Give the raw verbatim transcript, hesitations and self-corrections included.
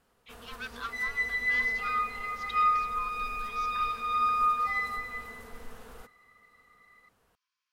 He was among the first Europeans to explore the West African coast.